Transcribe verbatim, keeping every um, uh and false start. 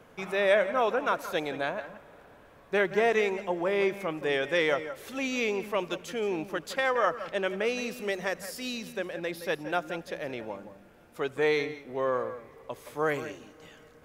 there. No, they're not singing that. They're getting away from there. They are fleeing from the tomb, for terror and amazement had seized them, and they said nothing to anyone, for they were afraid.